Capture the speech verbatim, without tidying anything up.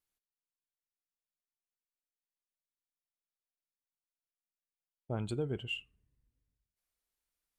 Bence de verir.